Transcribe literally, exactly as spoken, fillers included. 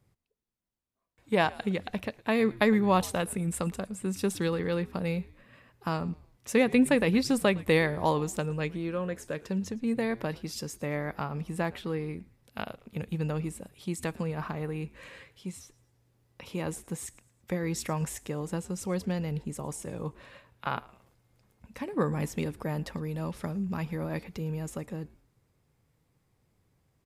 Yeah, yeah. I ca- I I rewatch that scene sometimes. It's just really really funny. Um, so yeah, things like that. He's just like there all of a sudden. Like you don't expect him to be there, but he's just there. Um, he's actually, uh, you know, even though he's he's definitely a highly, he's he has this very strong skills as a swordsman, and he's also, uh, kind of reminds me of Gran Torino from My Hero Academia as like a